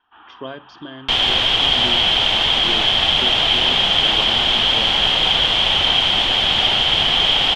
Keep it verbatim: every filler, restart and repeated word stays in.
Tribesmen